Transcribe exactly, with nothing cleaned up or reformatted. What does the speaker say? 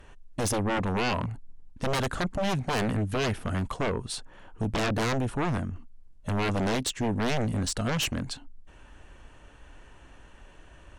As they rode along, they met a company of men in very fine clothes, who bowed down before them, and while the knights drew rein in astonishment,